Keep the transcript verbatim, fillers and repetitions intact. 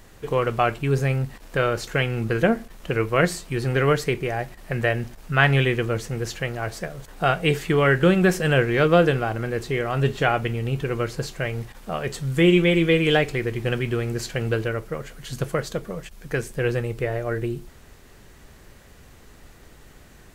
code about using the string builder to reverse, using the reverse A P I, and then manually reversing the string ourselves. Uh, if you are doing this in a real world environment, let's say you're on the job and you need to reverse a string, uh, it's very, very, very likely that you're going to be doing the string builder approach, which is the first approach, because there is an A P I already